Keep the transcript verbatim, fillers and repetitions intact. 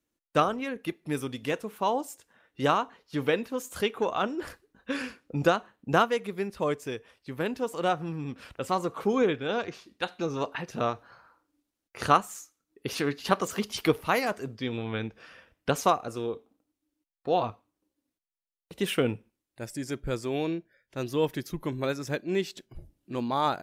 Daniel gibt mir so die Ghetto-Faust. Ja, Juventus-Trikot an. Und da, na, wer gewinnt heute? Juventus oder, hm, das war so cool, ne? Ich dachte nur so, Alter, krass. Ich, ich habe das richtig gefeiert in dem Moment. Das war, also, boah, richtig schön. Dass diese Person dann so auf dich zukommt, weil es ist halt nicht normal.